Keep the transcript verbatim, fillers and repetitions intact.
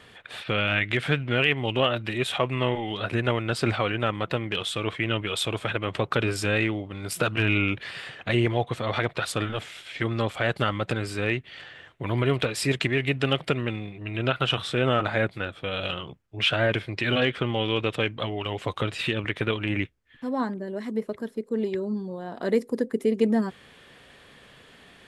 فجه في دماغي موضوع قد ايه صحابنا واهلنا والناس اللي حوالينا عامه بيأثروا فينا وبيأثروا في احنا بنفكر ازاي وبنستقبل اي موقف او حاجه بتحصل لنا في يومنا وفي حياتنا عامه ازاي، وان هم ليهم تأثير كبير جدا اكتر من مننا احنا شخصيا على حياتنا. فمش عارف انت ايه رأيك في الموضوع ده؟ طيب او لو فكرتي فيه قبل كده قوليلي. طبعا ده الواحد بيفكر فيه كل يوم، وقريت كتب كتير جدا